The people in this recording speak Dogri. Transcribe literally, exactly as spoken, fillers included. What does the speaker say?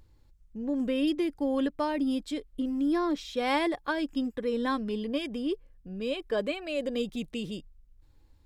मुंबई दे कोल प्हाड़ियें च इन्नियां शैल हाइकिंग ट्रेलां मिलने दी में कदें मेद नेईं कीती ही।